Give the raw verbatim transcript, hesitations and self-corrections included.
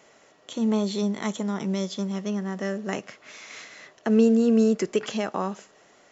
can you imagine I cannot imagine having another like a mini me to take care of